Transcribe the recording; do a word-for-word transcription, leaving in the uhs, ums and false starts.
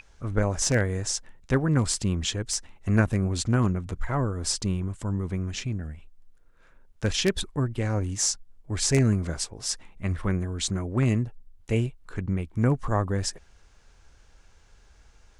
of Belisarius, there were no steamships, and nothing was known of the power of steam for moving machinery. The ships or galleys were sailing vessels, and when there was no wind, they could make no progress.